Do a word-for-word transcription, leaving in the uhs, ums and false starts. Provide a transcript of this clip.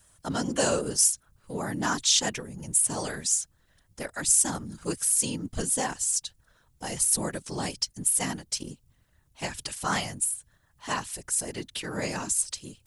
Among those who are not shuddering in cellars, there are some who seem possessed by a sort of light insanity, half defiance, half excited curiosity.